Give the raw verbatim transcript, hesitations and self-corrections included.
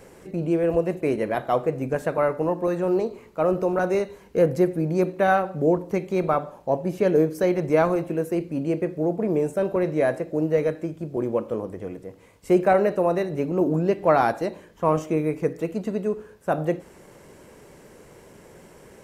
PDF এর মধ্যে পেয়ে যাবে, আর কাউকে জিজ্ঞাসা করার কোনো প্রয়োজন নেই, কারণ তোমাদের যে পিডিএফটা বোর্ড থেকে বা অফিসিয়াল ওয়েবসাইটে দেওয়া হয়েছিল সেই পিডিএফে পুরোপুরি মেনশন করে দেওয়া আছে কোন জায়গা থেকে কী পরিবর্তন হতে চলেছে। সেই কারণে তোমাদের যেগুলো উল্লেখ করা আছে সংস্কৃতের ক্ষেত্রে কিছু কিছু সাবজেক্ট